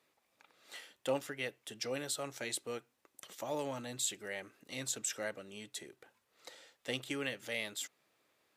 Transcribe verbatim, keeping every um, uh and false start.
Don't forget to join us on Facebook, follow on Instagram, and subscribe on YouTube. Thank you in advance